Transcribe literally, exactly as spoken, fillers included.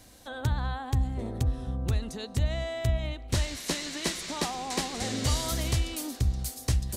When today places its call and morning